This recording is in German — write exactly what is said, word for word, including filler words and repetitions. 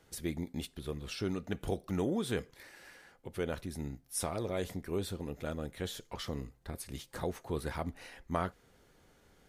deswegen nicht besonders schön. Und eine Prognose, ob wir nach diesen zahlreichen größeren und kleineren Crashs auch schon tatsächlich Kaufkurse haben, mag